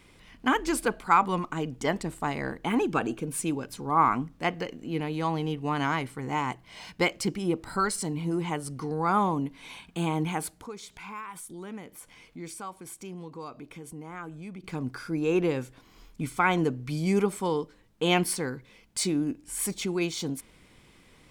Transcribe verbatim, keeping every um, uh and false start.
Not just a problem identifier. Anybody can see what's wrong. That, you know, you only need one eye for that. But to be a person who has grown and has pushed past limits, your self-esteem will go up because now you become creative. You find the beautiful answer to situations.